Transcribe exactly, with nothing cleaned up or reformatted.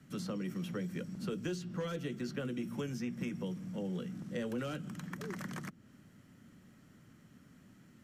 for somebody from Springfield. So this project is going to be Quincy people only. And we're not